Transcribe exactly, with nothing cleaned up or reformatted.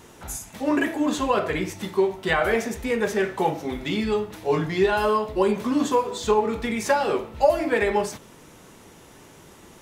Un recurso baterístico que a veces tiende a ser confundido, olvidado o incluso sobreutilizado. Hoy veremos